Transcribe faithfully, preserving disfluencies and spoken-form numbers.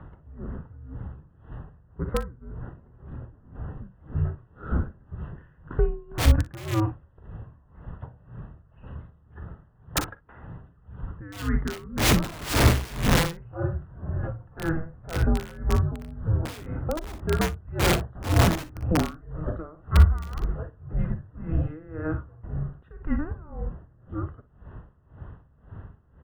What time is it? Here we go.